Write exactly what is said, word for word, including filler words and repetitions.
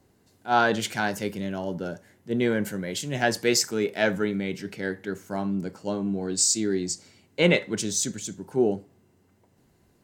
Uh, just kind of taking in all the, the new information. It has basically every major character from the Clone Wars series in it, which is super, super cool.